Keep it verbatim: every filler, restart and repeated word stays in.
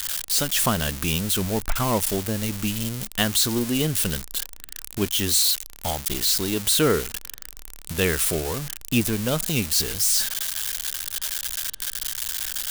such finite beings are more powerful than a being absolutely infinite, which is obviously absurd. Therefore, either nothing exists,